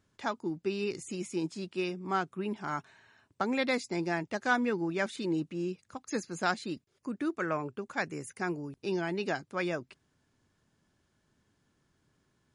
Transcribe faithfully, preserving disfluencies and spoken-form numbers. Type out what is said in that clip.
ထောက်ကူပေးရေးအစီအစဉ်ကြီးကဲ Mark Green ဟာဘင်္ဂလားဒေ့ရှ်နိုင်ငံဒက္ကာမြို့ကိုရောက်ရှိနေပြီး Cox's Bazar ရှိ Kutupalong ဒုက္ခသည်စခန်းကိုအင်္ဂါနေ့ကသွားရောက်